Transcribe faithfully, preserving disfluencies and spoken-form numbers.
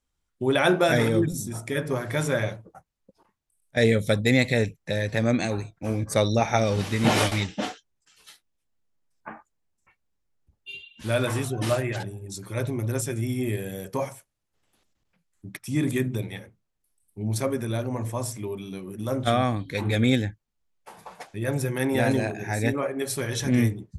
والعيال بقى ايوه تغير بالظبط. السيسكات وهكذا يعني. ايوه، فالدنيا كانت آه، تمام قوي ومتصلحه والدنيا جميله. لا لذيذ والله، يعني ذكريات المدرسة دي آه، تحفة كتير جدا يعني. ومسابقة الأجمل فصل وال- واللانش اه، كانت بوكس. جميله. أيام زمان لا يعني، لا، ومدرسين حاجات. الواحد نفسه يعيشها مم. تاني.